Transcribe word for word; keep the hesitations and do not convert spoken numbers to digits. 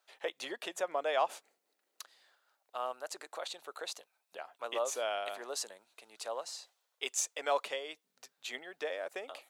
Hey, do your kids have Monday off? Um, that's a good question for Kristen. Yeah. My love, uh, if you're listening, can you tell us? It's M L K Junior Day, I think. Oh.